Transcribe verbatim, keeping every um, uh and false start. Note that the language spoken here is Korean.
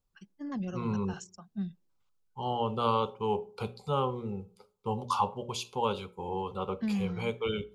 베트남 여러 번 갔다 음, 왔어. 응. 어, 나도 베트남 너무 가보고 싶어가지고, 나도 응. 계획을